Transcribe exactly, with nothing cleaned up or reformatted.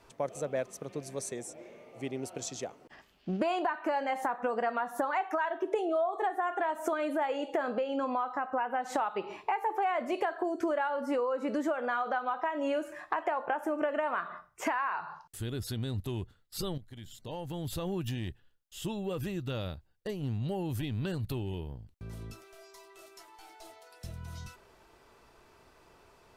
Portas abertas para todos vocês virem nos prestigiar. Bem bacana essa programação. É claro que tem outras atrações aí também no Mooca Plaza Shopping. Essa foi a dica cultural de hoje do Jornal da Mooca News. Até o próximo programa. Tchau! Oferecimento São Cristóvão Saúde. Sua vida em movimento.